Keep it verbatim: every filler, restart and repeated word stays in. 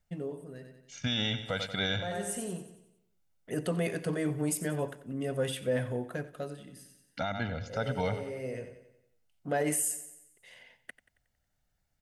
de novo, né? Sim, pode crer. Mas assim, eu tô meio, eu tô meio ruim se minha, vo- minha voz estiver rouca, é por causa disso. Ah, beleza, tá de boa. É, mas